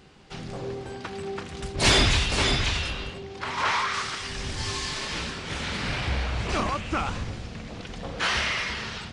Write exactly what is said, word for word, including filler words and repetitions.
あった。